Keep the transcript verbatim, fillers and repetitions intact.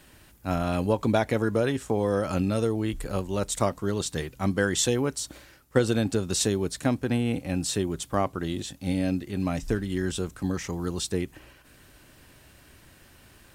Uh, welcome back, everybody, for another week of Let's Talk Real Estate. I'm Barry Saywitz, president of the Saywitz Company and Saywitz Properties, and in my thirty years of commercial real estate,